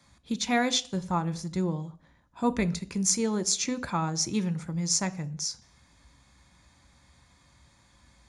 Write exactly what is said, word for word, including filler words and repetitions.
He cherished the thought of the duel, hoping to conceal its true cause even from his seconds.